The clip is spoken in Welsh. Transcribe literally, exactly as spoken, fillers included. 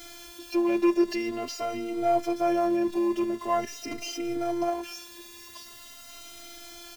Dywedodd y dyn wrtho hi na fyddai angen bod yn y gwaith dydd Llun a Mawrth.